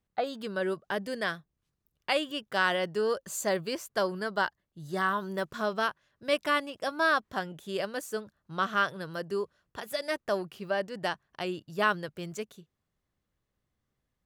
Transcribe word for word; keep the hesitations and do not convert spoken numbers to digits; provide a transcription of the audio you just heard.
ꯑꯩꯒꯤ ꯃꯔꯨꯞ ꯑꯗꯨꯅ ꯑꯩꯒꯤ ꯀꯥꯔ ꯑꯗꯨ ꯁꯔꯕꯤꯁ ꯇꯧꯅꯕ ꯌꯥꯝꯅ ꯐꯕ ꯃꯦꯀꯥꯅꯤꯛ ꯑꯃ ꯐꯪꯈꯤ ꯑꯃꯁꯨꯡ ꯃꯍꯥꯛꯅ ꯃꯗꯨ ꯐꯖꯅ ꯇꯧꯈꯤꯕ ꯑꯗꯨꯗ ꯑꯩ ꯌꯥꯝꯅ ꯄꯦꯟꯖꯈꯤ ꯫